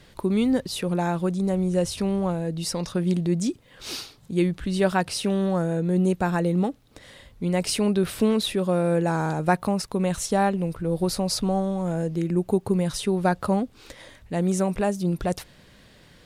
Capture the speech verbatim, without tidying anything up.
commune sur la redynamisation euh, du centre-ville de Die. Il y a eu plusieurs actions euh, menées parallèlement. Une action de fond sur euh, la vacance commerciale, donc le recensement euh, des locaux commerciaux vacants, la mise en place d'une plateforme